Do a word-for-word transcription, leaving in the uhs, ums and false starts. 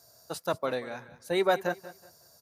सस्ता पड़ेगा। सही बात है।